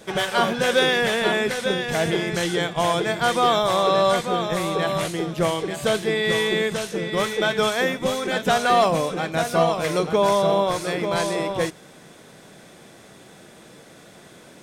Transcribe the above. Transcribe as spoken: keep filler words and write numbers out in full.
اهل بیت کریمه آل عباس عین همین جا می سازیم گنبد و ایوون طلا انا سائلکم ای ملیک